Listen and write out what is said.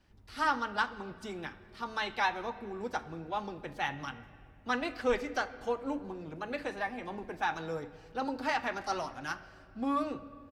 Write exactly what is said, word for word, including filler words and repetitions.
ถ้ามันรักมึงจริงอ่ะทำไมกลายเป็นว่ากูรู้จักมึงว่ามึงเป็นแฟนมันมันไม่เคยที่จะโพสต์รูปมึงหรือมันไม่เคยแสดงให้เห็นว่ามึงเป็นแฟนมันเลยแล้วมึงก็ให้อภัยมันตลอดอะนะมึง